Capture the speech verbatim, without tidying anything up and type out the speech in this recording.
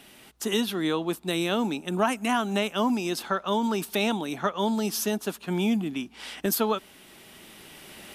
to Israel with Naomi. And right now, Naomi is her only family, her only sense of community. And so what